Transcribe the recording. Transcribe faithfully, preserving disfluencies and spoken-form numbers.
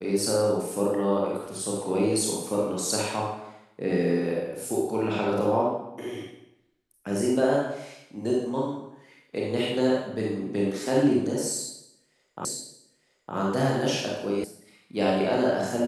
كويسة، وفرنا اقتصاد كويس، وفرنا الصحة آه، فوق كل حاجة طبعا. عايزين بقى نضمن ان احنا بن بنخلي الناس عندها نشأة كويسة. يعني انا اخلي